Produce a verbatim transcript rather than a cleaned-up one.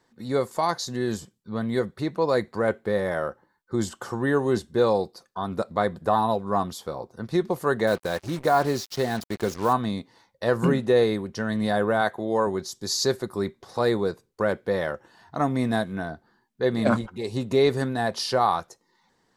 You have Fox News, when you have people like Bret Baier, whose career was built on by Donald Rumsfeld. And people forget that. He got his chance because Rummy, every day during the Iraq War, would specifically play with Bret Baier. I don't mean that in a... I mean, yeah. he he gave him that shot.